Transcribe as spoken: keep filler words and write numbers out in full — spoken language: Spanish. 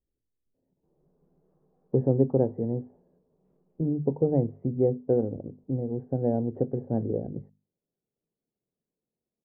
Pues son decoraciones un poco sencillas, pero me gustan, le dan mucha personalidad a mis.